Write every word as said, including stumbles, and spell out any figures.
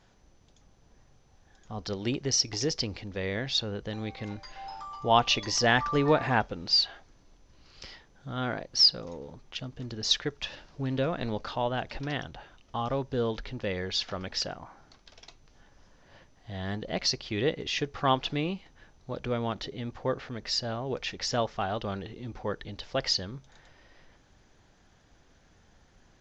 I'll delete this existing conveyor so that then we can watch exactly what happens. Alright, so jump into the script window and we'll call that command, auto build conveyors from Excel. And execute it. It should prompt me, what do I want to import from Excel? Which Excel file do I want to import into FlexSim?